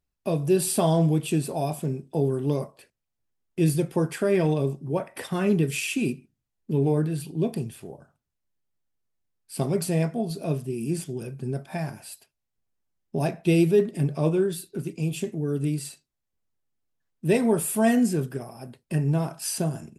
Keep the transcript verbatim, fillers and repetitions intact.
of this psalm, which is often overlooked, is the portrayal of what kind of sheep the Lord is looking for. Some examples of these lived in the past. Like David and others of the ancient worthies, they were friends of God and not sons.